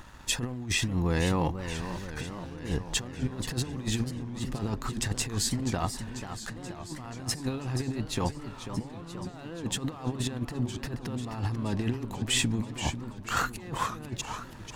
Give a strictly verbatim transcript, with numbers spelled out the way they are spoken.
처럼 우시는 거예요. 저를 비롯해서 우리 집은 밑바닥 그 자체였습니다. 그냥 많은 생각을 하게 됐죠. 뭐, 저도 아버지한테 못했던 말 한마디를 곱씹으며 크게 화냈죠.